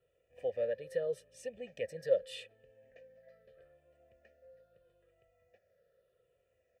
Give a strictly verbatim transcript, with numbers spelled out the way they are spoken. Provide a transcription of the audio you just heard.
For further details, simply get in touch.